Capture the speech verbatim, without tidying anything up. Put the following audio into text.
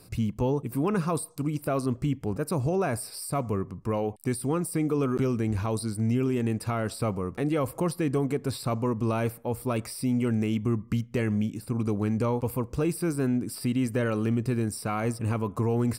people. If you want to house three thousand people, that's a whole ass suburb, bro. This one singular building houses nearly an entire suburb. And yeah, of course they don't get the suburb life of like seeing your neighbor beat their meat through the window. But for places and cities that are limited in size and have a growing